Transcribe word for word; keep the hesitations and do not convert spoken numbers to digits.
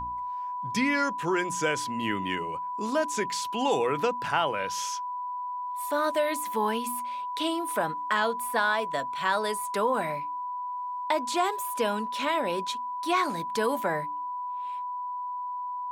Dear Princess Mew Mew, let's explore the palace. Father's voice came from outside the palace door. A gemstone carriage galloped over.